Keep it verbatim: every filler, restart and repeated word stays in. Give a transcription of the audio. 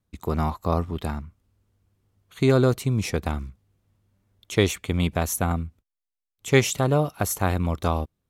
گناهکار بودم. خیالاتی می شدم. چشم که می بستم، چشتلا از ته مرداب